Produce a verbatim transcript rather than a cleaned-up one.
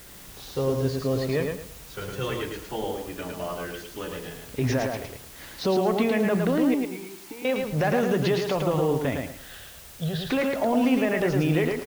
So this goes here. So until it gets full, you don't bother splitting it. Exactly. So what you end up doing, that is the gist of the whole thing. You split only when it is needed.